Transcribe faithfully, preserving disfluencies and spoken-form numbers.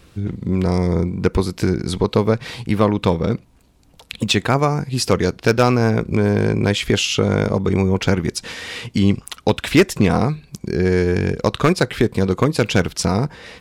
na depozyty złotowe i walutowe. I ciekawa historia. Te dane najświeższe obejmują czerwiec. I od kwietnia, od końca kwietnia do końca czerwca